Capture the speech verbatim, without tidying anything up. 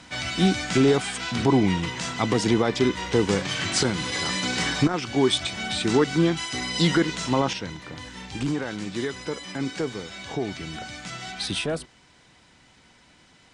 и Лев Бруни, обозреватель ТВ-центра. Наш гость сегодня Игорь Малашенко, генеральный директор эн тэ вэ холдинга. Сейчас